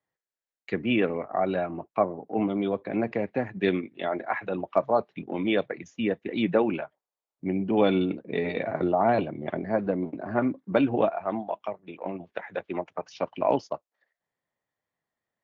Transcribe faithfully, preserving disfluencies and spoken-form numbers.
كبير على مقر أممي، وكأنك تهدم يعني أحد المقرات الأممية الرئيسية في أي دولة من دول العالم. يعني هذا من أهم، بل هو أهم مقر للأمم المتحدة في منطقة الشرق الأوسط.